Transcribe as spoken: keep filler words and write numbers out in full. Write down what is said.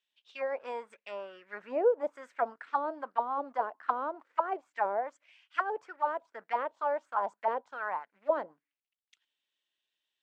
Here is a review. This is from con the bomb dot com, five stars. How to watch The Bachelor slash Bachelorette. One,